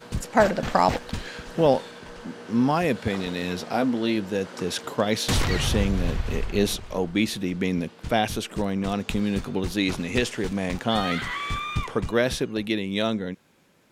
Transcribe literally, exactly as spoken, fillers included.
It's part of the problem. Well, my opinion is I believe that this crisis we're seeing that is obesity being the fastest growing non-communicable disease in the history of mankind, progressively getting younger.